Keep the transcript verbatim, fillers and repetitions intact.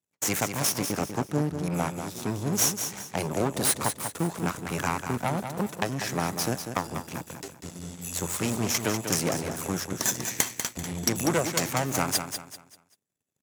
Sie verpasste ihrer Puppe, die Mariechen hieß, ein rotes Kopftuch nach Piratenart und eine schwarze Augenklappe. Zufrieden stürmte sie an den Frühstückstisch. Ihr Bruder Stefan saß